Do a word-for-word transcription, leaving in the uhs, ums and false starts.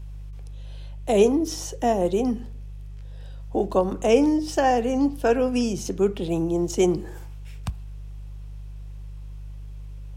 Eins ærin. Hun kom eins ærin for å vise bort ringen sin.